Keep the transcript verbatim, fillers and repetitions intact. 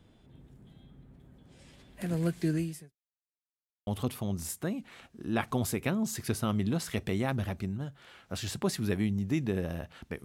Have a look through these. Contrat de fonds distincts, la conséquence, c'est que ce cent mille-là serait payable rapidement. Parce que je ne sais pas si vous avez une idée de... Ben,